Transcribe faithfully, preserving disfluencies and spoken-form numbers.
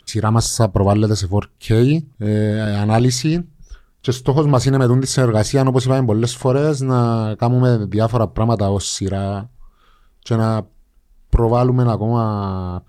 Η σειρά μας θα προβάλλεται σε φορ κέι ε, ανάλυση και στόχος μας είναι με τούτη τη συνεργασία, όπως είπαμε πολλές φορές, να κάνουμε διάφορα πράγματα ως σειρά και να προβάλλουμε ακόμα